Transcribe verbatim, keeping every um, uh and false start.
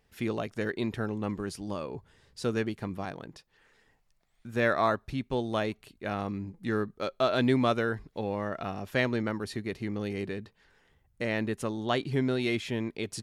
feel like their internal number is low, so they become violent. There are people like um, your a, a new mother or uh, family members who get humiliated, and it's a light humiliation. It's